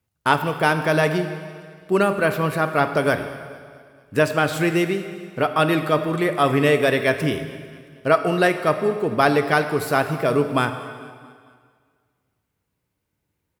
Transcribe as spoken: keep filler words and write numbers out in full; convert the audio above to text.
आफ्नो कामका लागि पुनः प्रशंसा प्राप्त गरे, जसमा श्रीदेवी र अनिल कपुरले अभिनय गरेका थिए र उनलाई कपुरको बाल्यकालको साथीका रूपमा